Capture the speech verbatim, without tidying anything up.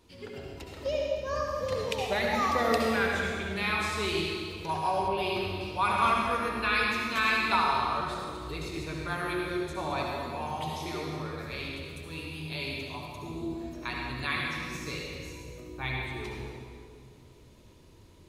Thank you very much. You can now see for only one hundred ninety-nine dollars, this is a very good toy for all children aged between the age of two and ninety-six. Thank you.